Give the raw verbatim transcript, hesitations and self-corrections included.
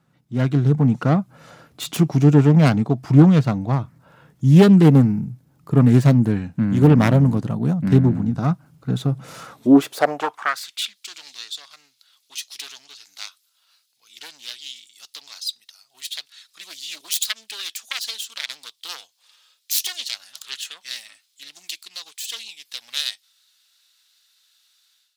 이야기를 해보니까 지출 구조 조정이 아니고 불용 예산과 이연되는 그런 예산들 음. 이걸 말하는 거더라고요. 대부분이 다. 그래서 오십삼조 플러스 칠조 정도에서 한 오십구조 정도 된다. 뭐 이런 이야기였던 것 같습니다. 오십삼 그리고 이 오십삼조의 초과 세수라는 것도 추정이잖아요. 그렇죠. 예, 일 분기 끝나고 추정이기 때문에